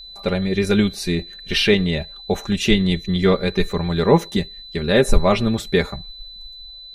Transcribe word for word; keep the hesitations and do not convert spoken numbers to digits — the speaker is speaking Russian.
авторами резолюции решение о включении в нее этой формулировки является важным успехом.